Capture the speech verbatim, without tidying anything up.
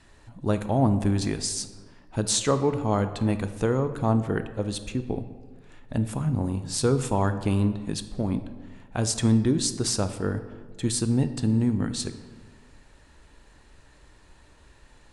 like all enthusiasts, had struggled hard to make a thorough convert of his pupil, and finally so far gained his point as to induce the sufferer to submit to numerous